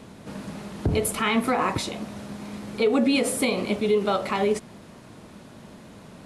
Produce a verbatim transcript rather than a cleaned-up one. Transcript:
It's time for action. It would be a sin if you didn't vote Kylie